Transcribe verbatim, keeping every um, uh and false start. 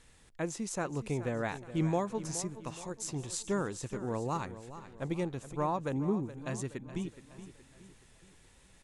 As he sat looking thereat, he marveled to see that the heart seemed to stir as if it were alive, and began to throb and move as if it beat.